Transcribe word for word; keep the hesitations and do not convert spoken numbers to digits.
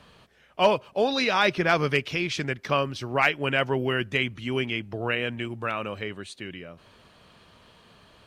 Oh, only I could have a vacation that comes right whenever we're debuting a brand new Brown O'Haver studio.